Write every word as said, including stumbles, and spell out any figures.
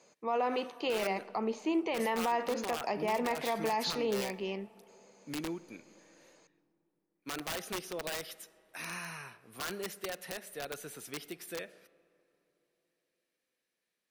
Valamit kérek, ami szintén nem változtat a gyermekrablás lényegén. Minuten. Man weiß nicht so recht, ah, wann ist der Test? Ja, das ist das Wichtigste.